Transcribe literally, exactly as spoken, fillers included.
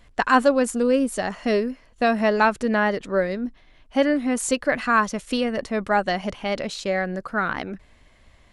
The other was Louisa, who, though her love denied it room, hid in her secret heart a fear that her brother had had a share in the crime.